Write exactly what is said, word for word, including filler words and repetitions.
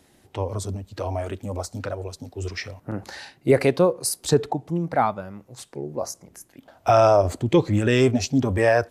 to rozhodnutí toho majoritního vlastníka nebo vlastníků zrušil. Hmm. Jak je to s předkupním právem u spoluvlastnictví? V tuto chvíli, v dnešní době,